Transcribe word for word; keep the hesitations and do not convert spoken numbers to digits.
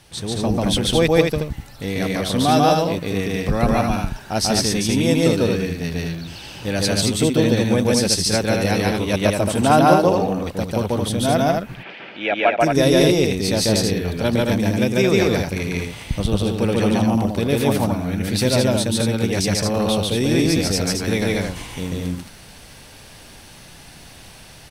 según el presupuesto eh, aproximado, este, el programa hace el seguimiento de, de, de, de la solicitud, teniendo en cuenta si se trata de algo que ya está funcionando o está por funcionar. Y a partir de ahí se hacen los trámites administrativos hasta que nosotros después lo llamamos por teléfono, beneficiar a la anunciación que ya se ha aprobado su pedido y se hace la entrega.